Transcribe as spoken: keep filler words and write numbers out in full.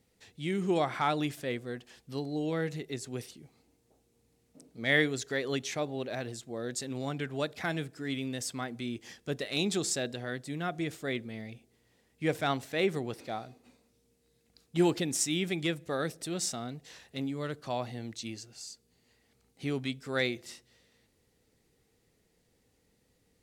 You who are highly favored, the Lord is with you." Mary was greatly troubled at his words and wondered what kind of greeting this might be. But the angel said to her, "Do not be afraid, Mary. You have found favor with God. You will conceive and give birth to a son, and you are to call him Jesus. He will be great